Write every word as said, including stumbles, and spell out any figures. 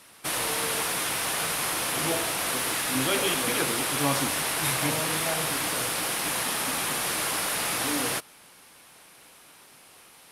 意外と言ってるやつおとなしいんですよ。